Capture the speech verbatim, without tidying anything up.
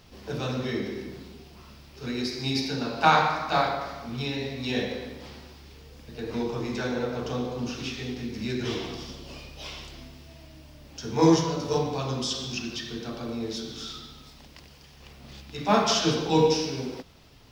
Ewangelium, które jest miejscem na tak, tak, nie, nie. Tak jak było powiedziane na początku mszy świętej, dwie drogi. Czy można dwom Panom służyć, pyta Pan Jezus. I patrzy w oczy